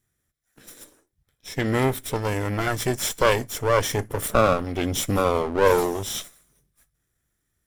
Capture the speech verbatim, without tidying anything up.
She moved to the United States, where she performed in small roles.